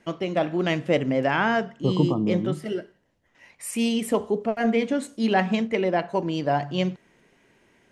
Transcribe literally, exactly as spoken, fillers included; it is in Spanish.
no tenga alguna enfermedad Se ocupan y bien, ¿no? entonces la- sí se ocupan de ellos y la gente le da comida. Y